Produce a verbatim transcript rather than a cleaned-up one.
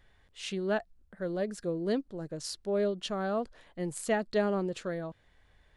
She let her legs go limp like a spoiled child and sat down on the trail.